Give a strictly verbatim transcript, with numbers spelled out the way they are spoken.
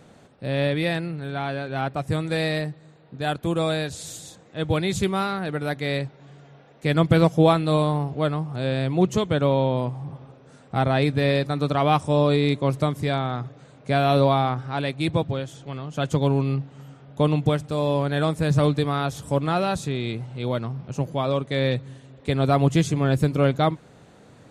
Eh, bien, la, la adaptación de, de Arturo es, es buenísima. Es verdad que, que no empezó jugando bueno eh, mucho, pero a raíz de tanto trabajo y constancia que ha dado a, al equipo, pues bueno, se ha hecho con un, con un puesto en el once esas últimas jornadas y, y bueno, es un jugador que, que nos da muchísimo en el centro del campo.